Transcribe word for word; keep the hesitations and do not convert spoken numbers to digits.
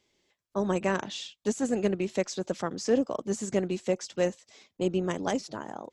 oh my gosh, this isn't going to be fixed with the pharmaceutical. This is going to be fixed with maybe my lifestyle